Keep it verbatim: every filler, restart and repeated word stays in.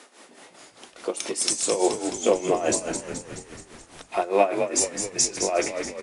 because this is so so nice. I like this. This is like